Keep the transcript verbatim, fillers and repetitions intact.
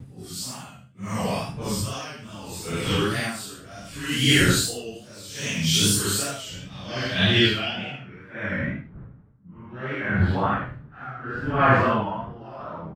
Noah was diagnosed with liver cancer at three years old has changed his perception of life, and he is back with Fanny. Ray and his wife have crystallized a long while.